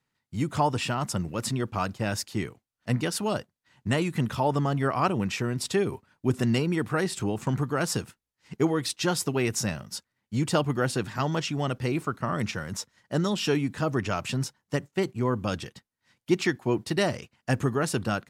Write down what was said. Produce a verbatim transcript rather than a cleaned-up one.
You call the shots on what's in your podcast queue. And guess what? Now you can call them on your auto insurance too with the Name Your Price tool from Progressive. It works just the way it sounds. You tell Progressive how much you want to pay for car insurance, and they'll show you coverage options that fit your budget. Get your quote today at progressive dot